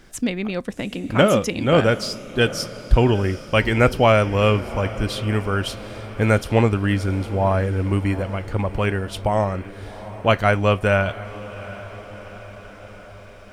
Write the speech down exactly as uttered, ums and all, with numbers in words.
It's maybe me overthinking Constantine. No, no, that's that's totally like, and that's why I love like this universe, and that's one of the reasons why in a movie that might come up later, Spawn, like I love that